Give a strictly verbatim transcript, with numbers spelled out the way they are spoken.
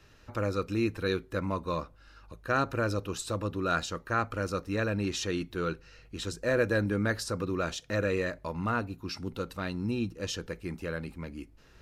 káprázat létrejötte maga, a káprázatos szabadulás a káprázat jelenéseitől és az eredendő megszabadulás ereje a mágikus mutatvány négy eseteként jelenik meg itt.